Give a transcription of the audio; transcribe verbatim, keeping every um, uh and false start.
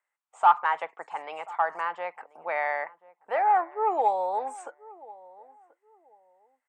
soft magic pretending it's hard magic, where there are rules,